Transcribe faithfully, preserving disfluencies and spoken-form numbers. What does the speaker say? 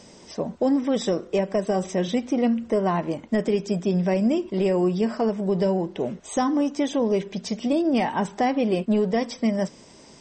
Он выжил и оказался жителем Телави. На третий день войны Леа уехала в Гудауту. Самые тяжелые впечатления оставили неудачные настроения